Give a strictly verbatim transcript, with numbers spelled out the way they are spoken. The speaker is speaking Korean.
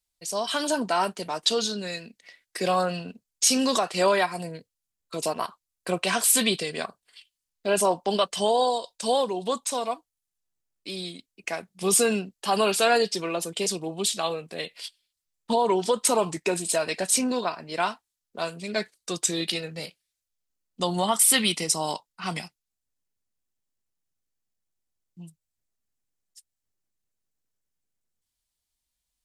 그래서 항상 나한테 맞춰주는 그런 친구가 되어야 하는 거잖아. 그렇게 학습이 되면. 그래서 뭔가 더, 더 로봇처럼 이, 그러니까 무슨 단어를 써야 될지 몰라서 계속 로봇이 나오는데 더 로봇처럼 느껴지지 않을까? 친구가 아니라? 라는 생각도 들기는 해. 너무 학습이 돼서 하면. 음.